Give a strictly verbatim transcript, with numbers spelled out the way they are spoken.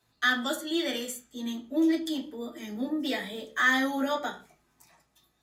Ambos líderes tienen un equipo en un viaje a Europa.